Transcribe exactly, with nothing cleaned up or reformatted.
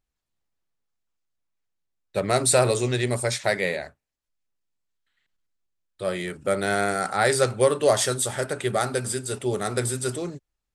تمام، سهل اظن دي ما فيهاش حاجة يعني. طيب انا عايزك برضو عشان صحتك يبقى عندك زيت زيتون، عندك زيت زيتون؟